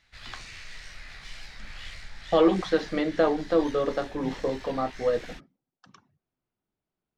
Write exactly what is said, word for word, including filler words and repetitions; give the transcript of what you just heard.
Pòl·lux esmenta un Teodor de Colofó com a poeta.